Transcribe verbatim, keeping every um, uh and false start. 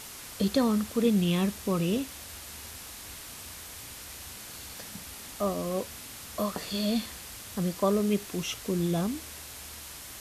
এটা অন করে নেওয়ার পরে ওকে আমি কলমে পুশ করলাম।